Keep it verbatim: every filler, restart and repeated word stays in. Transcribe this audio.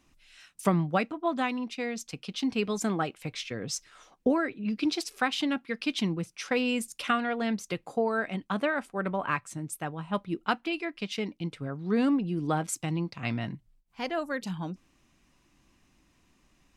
From wipeable dining chairs to kitchen tables and light fixtures. Or you can just freshen up your kitchen with trays, counter lamps, decor, and other affordable accents that will help you update your kitchen into a room you love spending time in. Head over to home